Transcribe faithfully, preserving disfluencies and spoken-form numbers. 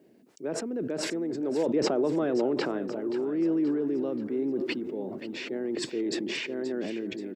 That's some of the best feelings in the world. Yes, I love my alone times. I really, really love being with people and sharing space and sharing our energy.